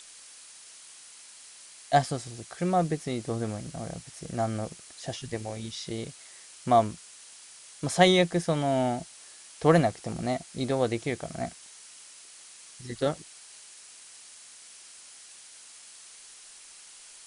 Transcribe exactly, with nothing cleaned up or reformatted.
あ、そうそうそう。車は別にどうでもいいな。俺は別に何の車種でもいいし、まあ、まあ、最悪その、取れなくてもね、移動はできるからね。でと